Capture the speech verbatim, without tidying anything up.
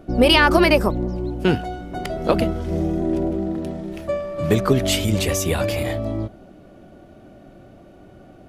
मेरी आंखों में देखो। हम्म, ओके। बिल्कुल झील जैसी आंखें हैं।